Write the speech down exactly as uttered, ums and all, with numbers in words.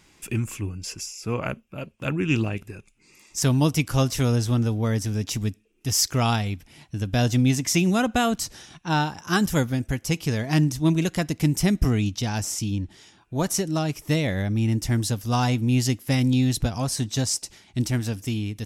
influences. So I, I, I really like that. So multicultural is one of the words that you would describe the Belgian music scene. What about uh, Antwerp in particular? And when we look at the contemporary jazz scene, what's it like there? I mean, in terms of live music venues, but also just in terms of the, the